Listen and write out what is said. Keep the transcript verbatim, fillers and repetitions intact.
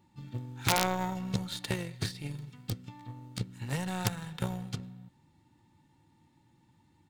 I almost text you, and then I don't.